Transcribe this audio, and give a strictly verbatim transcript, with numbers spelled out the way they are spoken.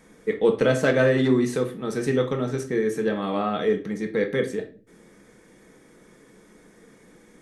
Eh, otra saga de Ubisoft, no sé si lo conoces, que se llamaba El Príncipe de Persia.